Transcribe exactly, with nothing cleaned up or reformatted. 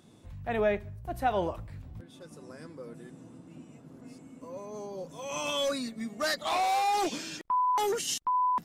Anyway, let's have a look. Pretty sure it's a Lambo, dude. Oh, oh, he, he wrecked. Oh, oh,